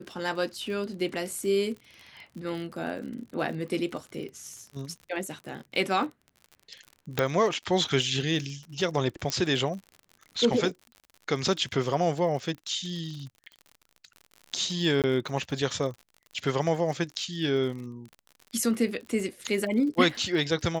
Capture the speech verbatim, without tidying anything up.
prendre la voiture, te déplacer. Donc, euh, ouais, me téléporter, c'est Mm. sûr et certain. Et toi? Ben moi, je pense que je dirais li- lire dans les pensées des gens. Parce qu'en Ok. fait, comme ça, tu peux vraiment voir en fait qui, qui, euh, comment je peux dire ça? Tu peux vraiment voir en fait qui, euh, Qui sont tes, tes vrais amis? ouais, qui, ouais, exactement.